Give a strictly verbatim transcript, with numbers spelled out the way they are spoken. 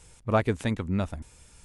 But I could think of nothing.